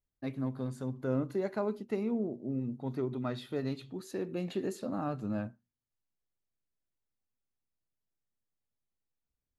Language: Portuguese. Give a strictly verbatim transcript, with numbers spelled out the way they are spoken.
né, que não cansam tanto e acaba que tem um, um conteúdo mais diferente por ser bem direcionado, né?